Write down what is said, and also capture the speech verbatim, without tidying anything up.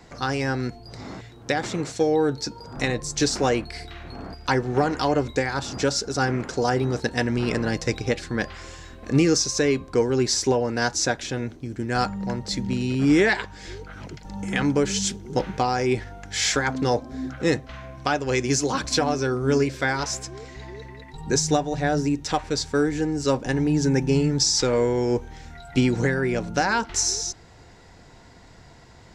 I am dashing forward, and it's just like I run out of dash just as I'm colliding with an enemy, and then I take a hit from it. Needless to say, go really slow in that section. You do not want to be yeah, ambushed by shrapnel. Eh. By the way, these lockjaws are really fast. This level has the toughest versions of enemies in the game, so be wary of that.